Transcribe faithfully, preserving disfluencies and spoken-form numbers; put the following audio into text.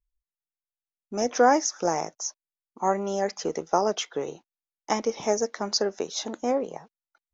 Medrise Flats are near to the village green and it has a conservation area.